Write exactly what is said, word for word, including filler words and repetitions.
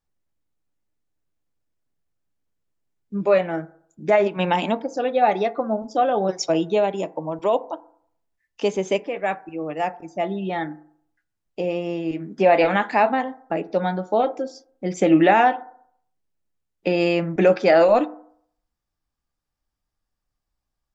Bueno, ya ahí me imagino que solo llevaría como un solo bolso, ahí llevaría como ropa que se seque rápido, ¿verdad? Que sea liviano. Eh, llevaría una cámara para ir tomando fotos, el celular, eh, bloqueador,